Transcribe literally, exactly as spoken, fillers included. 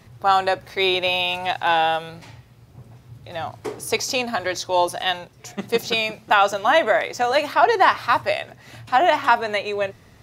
wound up creating, um, you know, sixteen hundred schools and fifteen thousand libraries. So like, how did that happen? How did it happen that you went